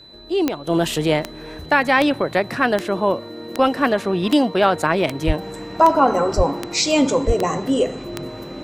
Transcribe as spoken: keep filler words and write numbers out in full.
一秒钟的时间，大家一会儿在看的时候，观看的时候一定不要眨眼睛。报告梁总，试验准备完毕。